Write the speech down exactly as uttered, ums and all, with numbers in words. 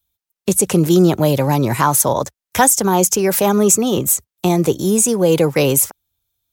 It's a convenient way to run your household, customized to your family's needs, and the easy way to raise